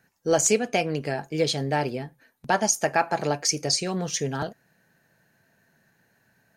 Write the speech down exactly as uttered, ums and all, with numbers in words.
La seva tècnica llegendària va destacar per l'excitació emocional